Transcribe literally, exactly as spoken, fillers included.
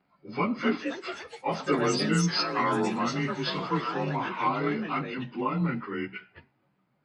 One-fifth of the residents are Romani who suffer from a high unemployment rate.